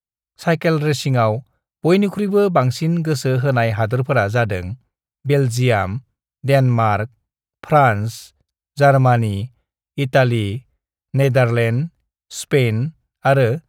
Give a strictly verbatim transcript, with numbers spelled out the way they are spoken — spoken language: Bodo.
साइखेल रेसिंआव बयनिख्रुयबो बांसिन गोसो होनाय हादोरफोरा जादों Belgium, Denmark, France, Germany, Italy, Netherland, Spain आरो